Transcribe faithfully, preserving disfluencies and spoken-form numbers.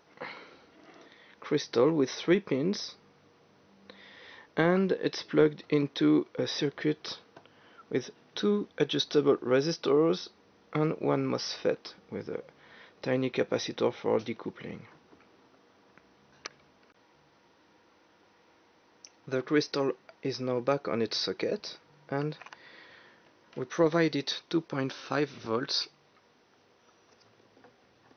crystal with three pins, and it's plugged into a circuit with two adjustable resistors and one MOSFET with a tiny capacitor for decoupling. The crystal is now back on its socket, and we provide it two point five volts